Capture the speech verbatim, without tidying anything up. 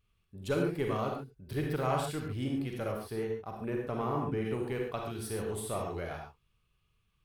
جنگ کے بعد دھرتراشٹر بھیم کی طرف سے اپنے تمام بیٹوں کے قتل سے غصہ ہو گیا۔